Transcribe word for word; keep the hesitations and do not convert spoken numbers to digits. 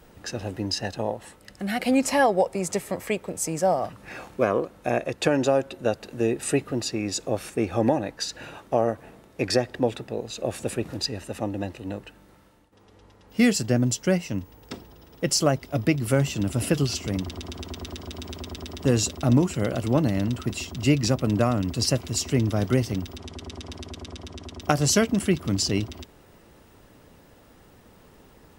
that have been set off. And how can you tell what these different frequencies are? Well, uh, it turns out that the frequencies of the harmonics are exact multiples of the frequency of the fundamental note. Here's a demonstration. It's like a big version of a fiddle string. There's a motor at one end which jigs up and down to set the string vibrating. At a certain frequency,